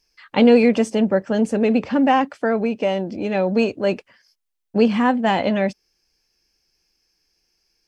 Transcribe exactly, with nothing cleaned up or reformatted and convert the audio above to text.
I know you're just in Brooklyn, so maybe come back for a weekend. You know, we like, we have that in our